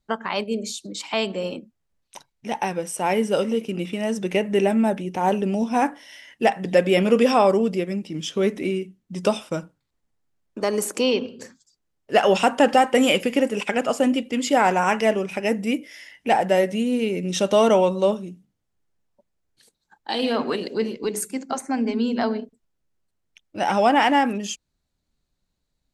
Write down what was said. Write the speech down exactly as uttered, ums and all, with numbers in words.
اتحرك عادي، مش مش حاجة يعني. لا بس عايزة اقولك ان في ناس بجد لما بيتعلموها، لا ده بيعملوا بيها عروض يا بنتي، مش هواية ايه دي، تحفة. ده السكيت. لا وحتى بتاعة تانية فكرة الحاجات اصلا انتي بتمشي على عجل والحاجات دي، لا ده دي يعني شطارة والله. ايوه، وال وال والسكيت اصلا جميل قوي. لا هو انا انا مش